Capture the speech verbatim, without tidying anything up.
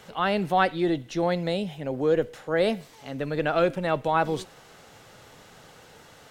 I invite you to join me in a word of prayer, and then we're going to open our Bibles